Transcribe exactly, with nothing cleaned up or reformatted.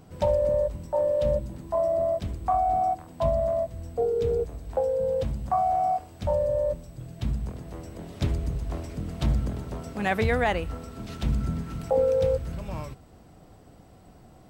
Whenever you're ready.